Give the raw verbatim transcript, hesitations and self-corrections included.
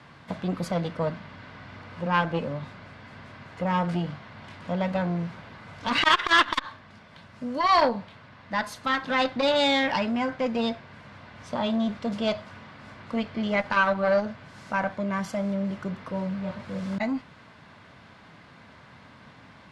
Tating ko sa likod. Grabe, oh. Grabe. Talagang... Wow! That's fat right there. I melted it. So, I need to get quickly a towel para punasan yung likod ko. Yan.